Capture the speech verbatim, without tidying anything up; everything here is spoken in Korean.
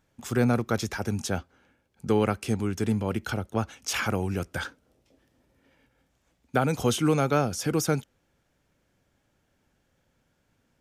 구레나루까지 다듬자 노랗게 물들인 머리카락과 잘 어울렸다. 나는 거실로 나가 새로 산